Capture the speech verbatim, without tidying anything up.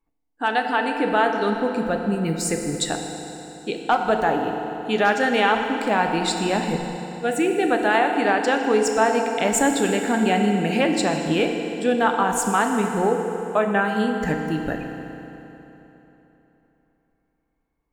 खाना खाने के बाद लोनपो की पत्नी ने उससे पूछा कि अब बताइए कि राजा ने आपको क्या आदेश दिया है। वज़ीर ने बताया कि राजा को इस बार एक ऐसा चुलेखान यानी महल चाहिए जो ना आसमान में हो और ना ही धरती पर।